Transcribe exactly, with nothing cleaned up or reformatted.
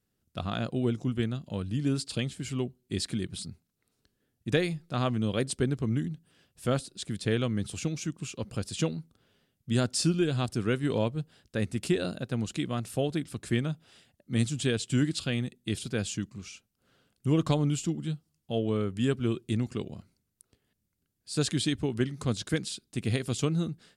der har jeg O L-guldvinder og ligeledes træningsfysiolog Eskild Ebbesen. I dag der har vi noget rigtig spændende på menuen. Først skal vi tale om menstruationscyklus og præstation. Vi har tidligere haft et review oppe, der indikerede, at der måske var en fordel for kvinder med hensyn til at styrketræne efter deres cyklus. Nu er der kommet et nyt studie, og øh, vi er blevet endnu klogere. Så skal vi se på, hvilken konsekvens det kan have for sundheden,